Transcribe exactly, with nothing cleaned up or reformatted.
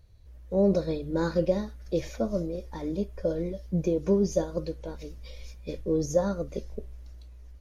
André Marga est formé à l'École des beaux-arts de Paris et aux Arts déco.